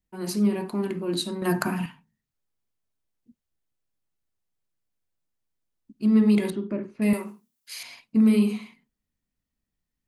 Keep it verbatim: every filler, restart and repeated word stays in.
Una señora con el bolso en la cara y me miró súper feo y me,